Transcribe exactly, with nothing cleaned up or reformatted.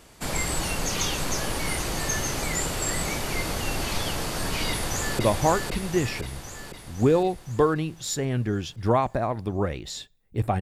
The heart condition, will Bernie Sanders drop out of the race? If I